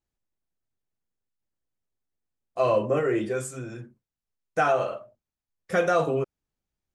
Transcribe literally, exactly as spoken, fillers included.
哦，Murray 就是到看到湖